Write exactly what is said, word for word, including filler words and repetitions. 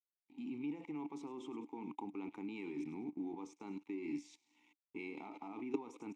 Y mira que no ha pasado solo con, con Blancanieves, ¿no? Hubo bastantes, eh, ha, ha habido bastantes